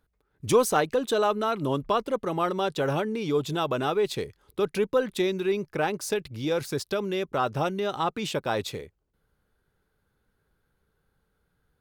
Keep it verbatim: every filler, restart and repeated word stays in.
જો સાયકલ ચલાવનાર નોંધપાત્ર પ્રમાણમાં ચઢાણની યોજના બનાવે છે, તો ટ્રિપલ ચેનરિંગ ક્રેન્કસેટ ગિયર સિસ્ટમને પ્રાધાન્ય આપી શકાય છે.